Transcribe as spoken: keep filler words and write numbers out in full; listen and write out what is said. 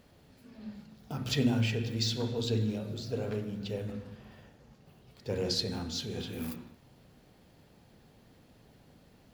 a přinášet vysvobození a uzdravení těm, které si nám svěřil.